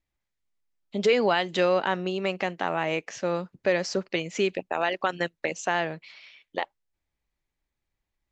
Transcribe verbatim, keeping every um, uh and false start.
Yo igual, yo a mí me encantaba EXO, pero sus principios, cabal, cuando empezaron. La,